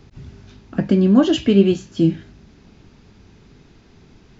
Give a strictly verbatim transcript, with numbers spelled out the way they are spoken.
А ты не можешь перевести?